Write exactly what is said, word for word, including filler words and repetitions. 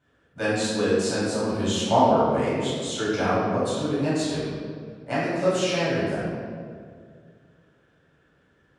Then Slid sent some of his smaller waves to search out what stood against him, and the cliffs shattered them.